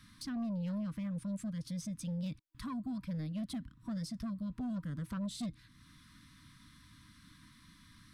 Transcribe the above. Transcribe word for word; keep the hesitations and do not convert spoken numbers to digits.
上面你拥有非常丰富的知识经验，透过可能 YouTube 或者是透过部落格的方式